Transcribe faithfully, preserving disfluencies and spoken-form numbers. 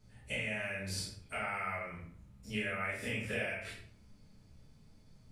And, um, you know, I think that